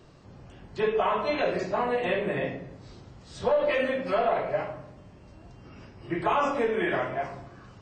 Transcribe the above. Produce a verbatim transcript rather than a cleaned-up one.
જે તાંત્રિક અધિષ્ઠાને એમને સ્વકેન્દ્રિત ન રાખ્યા, વિકાસ કેન્દ્રિત રાખ્યા,